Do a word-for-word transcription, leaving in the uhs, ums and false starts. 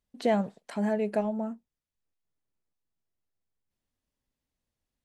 这样淘汰率高吗？